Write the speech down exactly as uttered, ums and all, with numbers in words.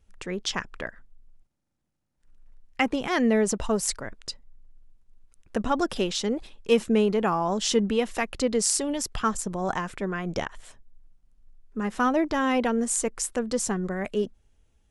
chapter. At the end, there is a postscript. The publication, if made at all, should be effected as soon as possible after my death. My father died on the sixth of December, eighteen